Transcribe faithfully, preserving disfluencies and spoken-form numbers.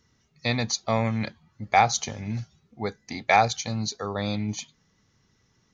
in its own bastion, with the bastions arranged